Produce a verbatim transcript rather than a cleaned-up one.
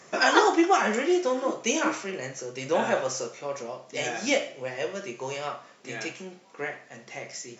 But a lot of people I really don't know. They are freelancer. They don't yeah. have a secure job, yeah. and yet wherever they going out, they yeah. taking Grab and taxi.